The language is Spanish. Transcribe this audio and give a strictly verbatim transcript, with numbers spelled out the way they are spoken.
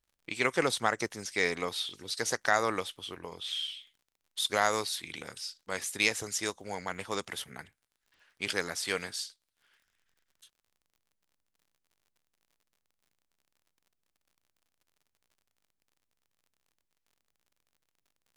Y creo que los marketings que los, los que ha sacado, los, pues, los, los grados y las maestrías han sido como manejo de personal y relaciones.